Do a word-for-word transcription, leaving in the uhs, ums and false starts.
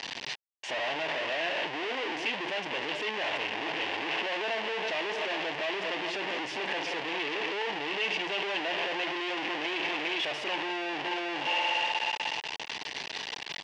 सराहना कर रहा है वो इसी डिफेंस बजट से ही आते हैं। तो अगर हम लोग चालीस पैंतालीस प्रतिशत इसमें खर्च करेंगे तो नई नई चीज़ें जो है नष्ट करने के लिए उनको नई नई शस्त्रों को